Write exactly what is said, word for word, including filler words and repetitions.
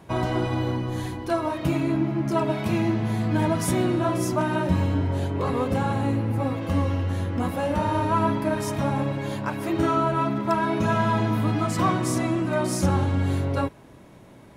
Tovakin, tovakin, naloksin nas vain, vodain vokul, ma verrakastar, ak finalak parlan, fud nos hansing grossan.